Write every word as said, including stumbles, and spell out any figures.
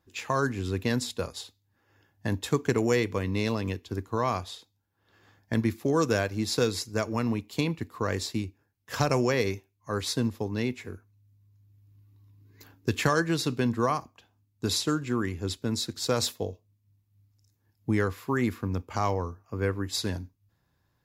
charges against us and took it away by nailing it to the cross. And before that, he says that when we came to Christ, he cut away our sinful nature. The charges have been dropped. The surgery has been successful. We are free from the power of every sin.